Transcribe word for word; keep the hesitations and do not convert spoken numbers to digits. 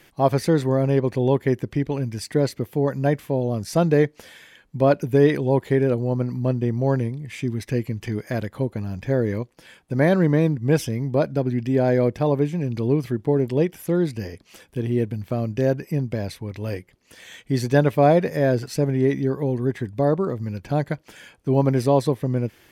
Officers were unable to locate the people in distress before nightfall on Sunday, but they located a woman Monday morning. She was taken to Atikokan, Ontario. The man remained missing, but W D I O television in Duluth reported late Thursday that he had been found dead in Basswood Lake. He's identified as seventy-eight-year-old Richard Barber of Minnetonka. The woman is also from Minnetonka.